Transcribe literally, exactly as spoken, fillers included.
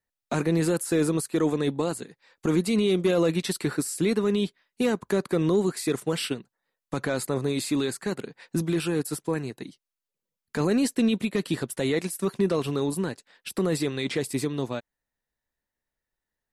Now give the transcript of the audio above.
Организация замаскированной базы, проведение биологических исследований и обкатка новых серф-машин, пока основные силы эскадры сближаются с планетой. Колонисты ни при каких обстоятельствах не должны узнать, что наземные части земного